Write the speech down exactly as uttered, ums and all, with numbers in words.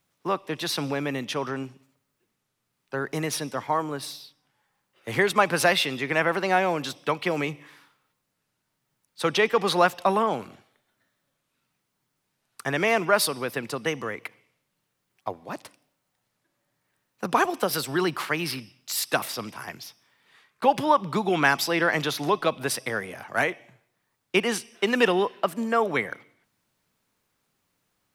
Look, they're just some women and children. They're innocent, they're harmless. And here's my possessions. You can have everything I own, just don't kill me. So Jacob was left alone. And a man wrestled with him till daybreak. A what? The Bible does this really crazy stuff sometimes. Go pull up Google Maps later and just look up this area, right? It is in the middle of nowhere.